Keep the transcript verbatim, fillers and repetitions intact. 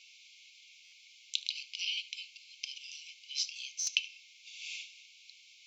Какая погода в Новокузнецке?